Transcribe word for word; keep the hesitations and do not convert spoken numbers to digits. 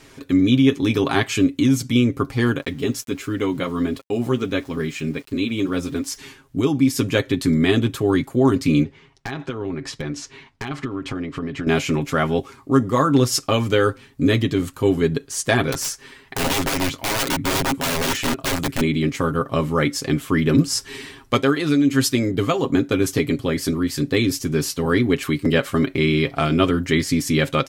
Immediate legal action is being prepared against the Trudeau government over the declaration that Canadian residents will be subjected to mandatory quarantine at their own expense after returning from international travel, regardless of their negative COVID status. Outsiders are a blatant violation of the Canadian Charter of Rights and Freedoms. But there is an interesting development that has taken place in recent days to this story, which we can get from a another J C C F dot